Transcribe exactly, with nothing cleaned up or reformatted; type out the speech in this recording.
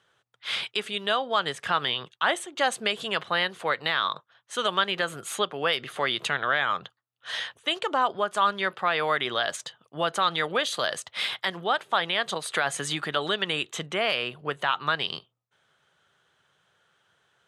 If you know one is coming, I suggest making a plan for it now, so the money doesn't slip away before you turn around. Think about what's on your priority list, what's on your wish list, and what financial stresses you could eliminate today with that money.